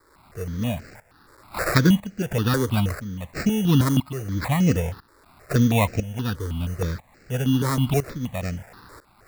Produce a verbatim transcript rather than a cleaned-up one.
때문에 사전 투표 조작에 대한 것은 충분한 그 이상으로 정보와 공개가 되어 있는데 여러분들한 보충에 따른